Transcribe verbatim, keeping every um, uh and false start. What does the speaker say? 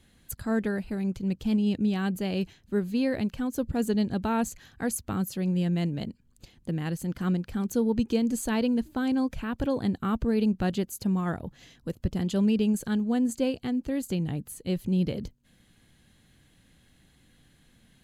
Carter, Harrington McKinney, Miadze, Verveer, and Council President Abbas are sponsoring the amendment. The Madison Common Council will begin deciding the final capital and operating budgets tomorrow, with potential meetings on Wednesday and Thursday nights if needed.